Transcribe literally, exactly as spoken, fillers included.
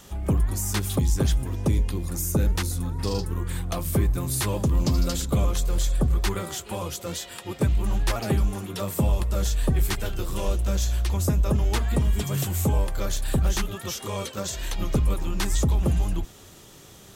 Porque se fizeres por ti, tu recebes o dobro. A vida é um sopro nas costas, procura respostas. O tempo não para e o mundo dá voltas. Evita derrotas, concentra no work e não vivas fofocas. Ajuda os teus cotas, não te padronizes como o mundo.